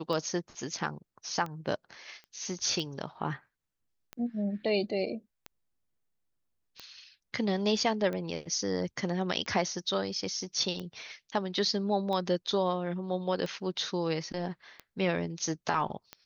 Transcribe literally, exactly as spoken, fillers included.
如果是职场上的事情的话，嗯，对对，可能内向的人也是，可能他们一开始做一些事情，他们就是默默的做，然后默默的付出，也是没有人知道。